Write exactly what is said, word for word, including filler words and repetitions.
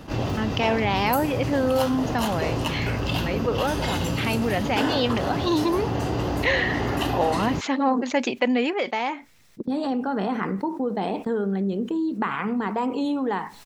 À, cao ráo dễ thương, xong rồi mấy bữa còn hay mua đến sáng cho em nữa. Ủa sao sao chị tinh ý vậy ta? Thấy em có vẻ hạnh phúc vui vẻ. Thường là những cái bạn mà đang yêu là